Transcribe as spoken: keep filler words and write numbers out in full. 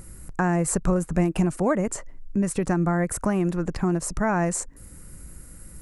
"I suppose the bank can afford it," Mister Dunbar exclaimed with a tone of surprise.